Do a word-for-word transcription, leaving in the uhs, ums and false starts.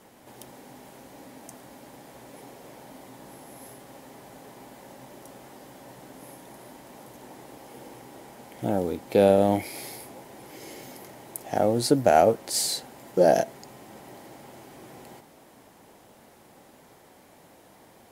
There we go. How's about that?